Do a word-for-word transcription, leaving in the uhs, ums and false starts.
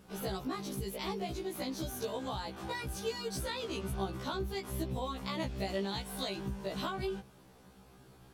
percent off mattresses and bedroom essentials store-wide. That's huge savings on comfort, support and a better night's sleep. But hurry!